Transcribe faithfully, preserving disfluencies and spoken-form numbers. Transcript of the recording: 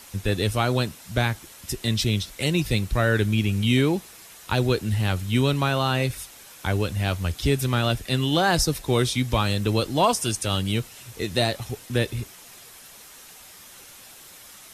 that if I went back to, and changed anything prior to meeting you, I wouldn't have you in my life. I wouldn't have my kids in my life, unless, of course, you buy into what Lost is telling you, that that